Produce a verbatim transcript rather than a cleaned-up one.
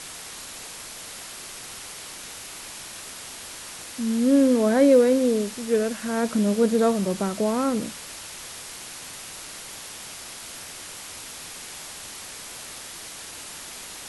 嗯，我还以为你是觉得他可能会知道很多八卦呢。